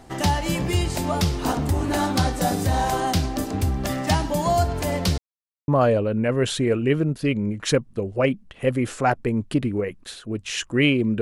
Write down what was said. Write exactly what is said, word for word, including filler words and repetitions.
Smile and never see a living thing except the white, heavy flapping kittiwakes, which screamed